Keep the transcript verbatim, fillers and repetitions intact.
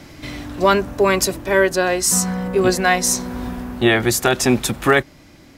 One point of paradise. It was nice. Yeah, we're starting to practice.